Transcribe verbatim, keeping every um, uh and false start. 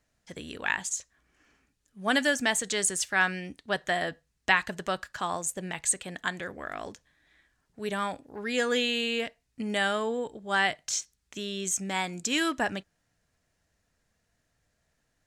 to the U S. One of those messages is from what the back of the book calls the Mexican underworld. We don't really know what these men do, but